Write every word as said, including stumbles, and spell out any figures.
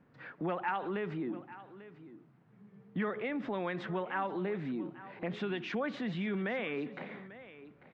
will outlive you. Your influence will outlive you. And so the choices you make